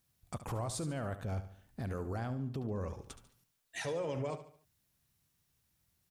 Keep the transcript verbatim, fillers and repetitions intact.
across America and around the world. Hello and welcome.